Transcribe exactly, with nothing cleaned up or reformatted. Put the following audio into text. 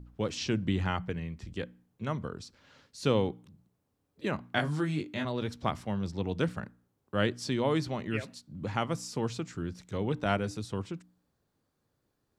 what should be happening to get numbers. So, you know, every analytics platform is a little different, right? So you always want your yep. have a source of truth, go with that as a source of